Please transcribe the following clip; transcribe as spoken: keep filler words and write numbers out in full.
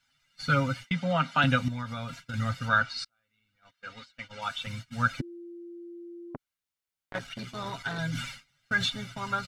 So if people want to find out more about the North River Arts Society, you know, if they're listening or watching, where can people, um, first and foremost,